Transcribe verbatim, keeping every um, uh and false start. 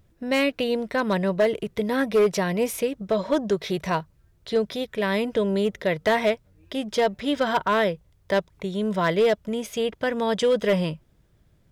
मैं टीम का मनोबल इतना गिर जाने से बहुत दुखी था क्योंकि क्लाइंट उम्मीद करता है कि जब भी वह आए तब टीम वाले अपनी सीट पर मौजूद रहें।